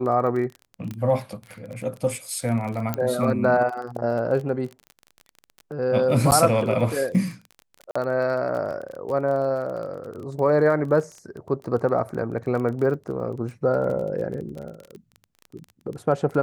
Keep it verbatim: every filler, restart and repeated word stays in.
العربي؟ براحتك، ايش اكتر شخصية معلمك آه، مثلا؟ ولا آه، أجنبي؟ أه ما مصري أعرفش ولا بس. عربي؟ أنا وأنا صغير يعني، بس كنت بتابع أفلام، لكن لما كبرت ما كنتش بقى يعني ما ما بسمعش أفلام